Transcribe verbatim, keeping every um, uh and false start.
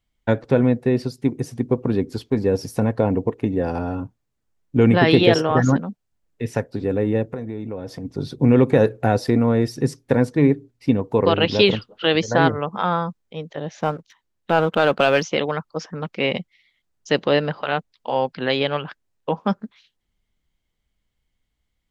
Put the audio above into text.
Actualmente esos, ti- este tipo de proyectos pues ya se están acabando porque ya lo único La que hay que I A hacer lo ya hace, no, ¿no? exacto, ya la I A aprendió y lo hace. Entonces uno lo que ha- hace no es, es transcribir, sino corregir la Corregir, transcripción de la I A. revisarlo. Ah, interesante. Claro, claro, para ver si hay algunas cosas en las que se puede mejorar o que la I A no las coja.